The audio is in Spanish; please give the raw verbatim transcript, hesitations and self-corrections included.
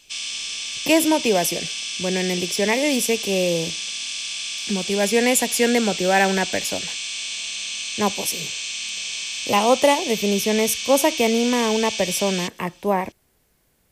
¿Qué es motivación? Bueno, en el diccionario dice que motivación es acción de motivar a una persona. No, pues sí. La otra definición es cosa que anima a una persona a actuar